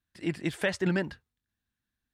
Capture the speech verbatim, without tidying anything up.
et, et fast element.